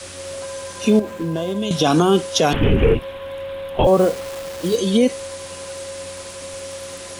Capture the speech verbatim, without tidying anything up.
क्यों नए में जाना चाहेंगे। और ये, ये